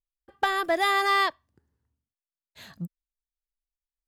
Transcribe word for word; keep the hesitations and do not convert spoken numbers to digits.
Ba ba da da.